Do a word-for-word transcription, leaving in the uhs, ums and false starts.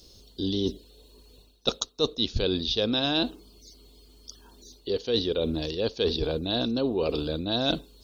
لتقتطف الجماع. يا فجرنا يا فجرنا نور لنا